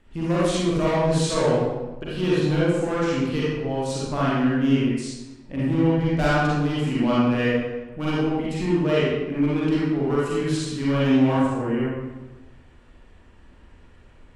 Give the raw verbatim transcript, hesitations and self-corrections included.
He loves you with all his soul, but he has no fortune capable of supplying your needs, and he will be bound to leave you one day, when it will be too late, and when the Duke will refuse to do any more for you.